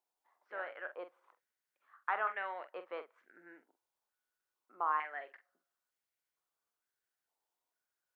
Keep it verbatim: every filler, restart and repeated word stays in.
So yeah. it, it's, I don't know if it's my, like,